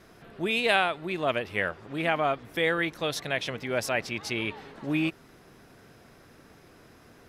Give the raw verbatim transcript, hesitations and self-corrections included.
We, uh, we love it here. We have a very close connection with U S I T T. We